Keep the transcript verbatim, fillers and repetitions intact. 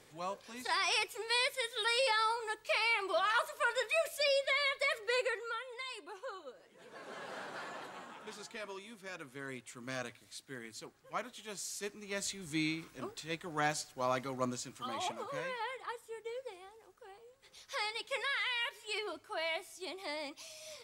Well, please? Say, it's Missus Leona Campbell. Oswald, did you see that? That's bigger than my neighborhood. Missus Campbell, you've had a very traumatic experience, so why don't you just sit in the S U V and oh. take a rest while I go run this information, oh, okay? All right, I sure do that, okay. Honey, can I ask you a question, honey?